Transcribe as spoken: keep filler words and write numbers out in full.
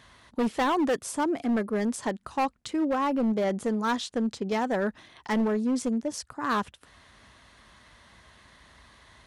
We found that some immigrants had caulked two wagon beds and lashed them together and were using this craft